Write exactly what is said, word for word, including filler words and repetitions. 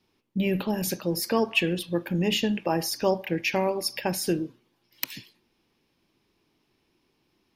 New classical sculptures were commissioned by sculptor Charles Cassou.